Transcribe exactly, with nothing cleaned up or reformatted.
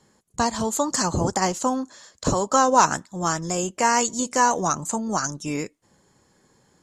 八號風球好大風，土瓜灣環利街依家橫風橫雨